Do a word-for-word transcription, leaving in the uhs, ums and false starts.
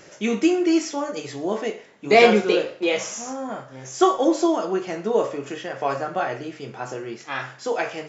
You think this one is worth it? You then you take, yes. Ah. yes. So also we can do a filtration. For example, I live in Pasir Ris. Ah. So I can